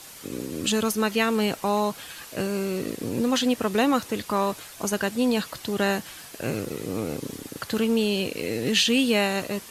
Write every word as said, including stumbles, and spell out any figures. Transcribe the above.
że rozmawiamy o, no może nie problemach, tylko o zagadnieniach, które, którymi żyje